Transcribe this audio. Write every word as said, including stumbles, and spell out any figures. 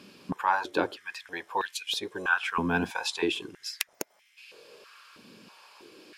comprised documented reports of supernatural manifestations.